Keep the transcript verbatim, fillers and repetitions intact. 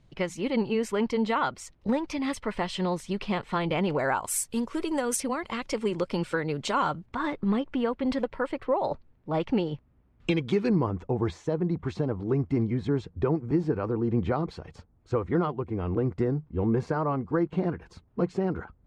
Because you didn't use LinkedIn Jobs. LinkedIn has professionals you can't find anywhere else, including those who aren't actively looking for a new job, but might be open to the perfect role, like me. In a given month, over seventy percent of LinkedIn users don't visit other leading job sites. So if you're not looking on LinkedIn, you'll miss out on great candidates, like Sandra.